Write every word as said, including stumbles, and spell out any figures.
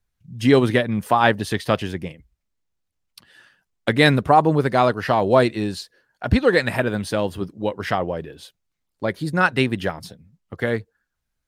Gio was getting five to six touches a game. Again, the problem with a guy like Rachaad White is uh, people are getting ahead of themselves with what Rachaad White is. Like, he's not David Johnson, okay?